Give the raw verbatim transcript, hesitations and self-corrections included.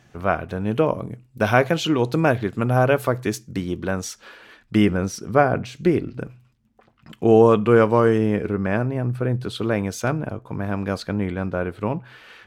världen idag. Det här kanske låter märkligt, men det här är faktiskt Bibelns, Bibelns världsbild. Och då jag var i Rumänien för inte så länge sedan, jag kom hem ganska nyligen därifrån,